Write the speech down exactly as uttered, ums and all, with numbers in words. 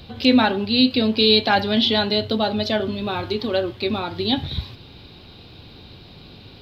के मारूंगी क्योंकि ताजवंश आंदे तो बाद मैं झाड़ू नहीं मारती, थोड़ा रुक के मारती हाँ।